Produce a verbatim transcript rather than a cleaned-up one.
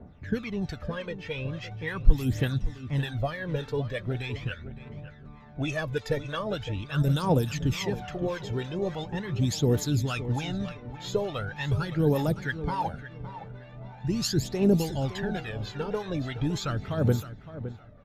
contributing to climate change, air pollution, and environmental degradation. We have the technology and the knowledge to shift towards renewable energy sources like wind, solar, and hydroelectric power. These sustainable alternatives not only reduce our carbon